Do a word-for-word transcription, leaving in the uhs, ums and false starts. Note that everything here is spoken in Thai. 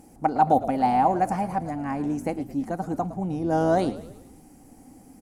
ระบบไปแล้วแล้วจะให้ทำยังไงรีเซ็ตอีกทีก็คือต้องพรุ่งนี้เลย